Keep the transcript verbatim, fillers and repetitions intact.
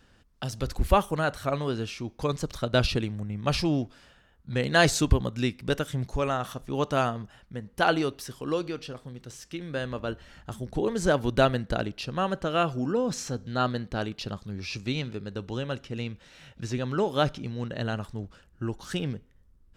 אז בתקופה האחרונה התחלנו איזשהו קונספט חדש של אימונים, משהו בעיניי סופר מדליק, בטח עם כל החפירות המנטליות, פסיכולוגיות שאנחנו מתעסקים בהן, אבל אנחנו קוראים לזה עבודה מנטלית, שמה המטרה הוא לא סדנה מנטלית שאנחנו יושבים ומדברים על כלים, וזה גם לא רק אימון, אלא אנחנו לוקחים